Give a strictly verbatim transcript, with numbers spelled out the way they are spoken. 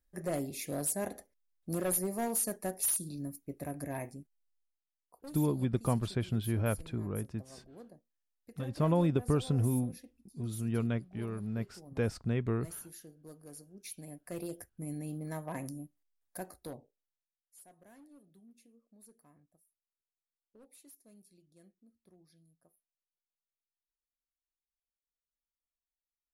Когда еще азарт не развивался так сильно в Петрограде. Do it with the conversations you have too, right? It's it's not only the person who who's your next your next desk neighbor. Благозвучные, корректные наименования, как то собрание вдумчивых музыкантов, общество интеллигентных тружеников.